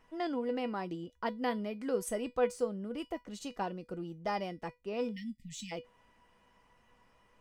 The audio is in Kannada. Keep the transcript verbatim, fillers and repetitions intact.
ಮಣ್ಣನ್ ಉಳ್ಮೆ ಮಾಡಿ ಅದ್ನ ನೆಡ್ಲು ಸರಿಪಡ್ಸೋ ನುರಿತ ಕೃಷಿ ಕಾರ್ಮಿಕರು ಇದ್ದಾರೆ ಅಂತ ಕೇಳ್ ನಂಗ್ ಖುಷಿ ಆಯ್ತು.